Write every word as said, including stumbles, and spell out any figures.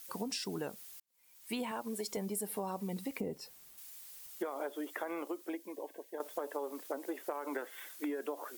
Grundschule. Wie haben sich denn diese Vorhaben entwickelt? Ja, also ich kann rückblickend auf das Jahr zwanzig zwanzig sagen, dass wir doch